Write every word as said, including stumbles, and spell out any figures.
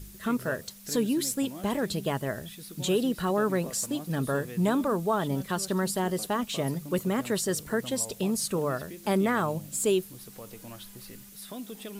comfort, so you sleep better together. J D Power ranks Sleep Number number one in customer satisfaction with mattresses purchased in-store. And now, save